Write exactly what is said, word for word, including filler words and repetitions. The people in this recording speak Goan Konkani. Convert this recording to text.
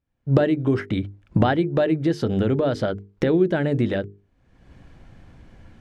बारीक गोश्टी, बारीक बारीक जे संदर्भ आसात तेवूय ताणें दिल्यात.